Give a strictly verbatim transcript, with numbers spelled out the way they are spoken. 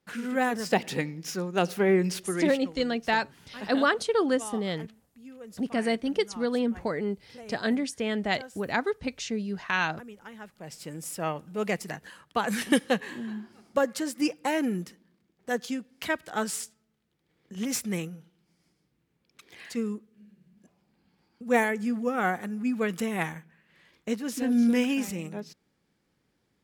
setting. So that's very inspirational. Is there anything like that? I want you to listen in, because I think it's really important to understand that whatever picture you have. I mean, I have questions, so we'll get to that. But, but just the end, that you kept us listening to where you were and we were there. It was That's amazing. So